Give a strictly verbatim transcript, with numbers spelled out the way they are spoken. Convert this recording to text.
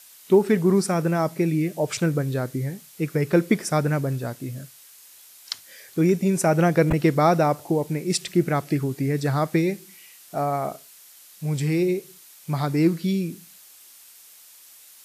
तो फिर गुरु साधना आपके लिए ऑप्शनल बन जाती है, एक वैकल्पिक साधना बन जाती है। तो ये तीन साधना करने के बाद आपको अपने इष्ट की प्राप्ति होती है, जहाँ पे आ, मुझे महादेव की